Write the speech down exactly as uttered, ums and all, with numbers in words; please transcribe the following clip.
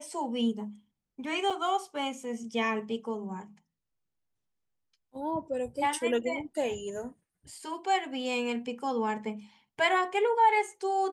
su vida. Yo he ido dos veces ya al Pico Duarte. Oh, pero qué chulo, yo Realmente nunca he ido. súper bien el Pico Duarte. Pero ¿a qué lugares tú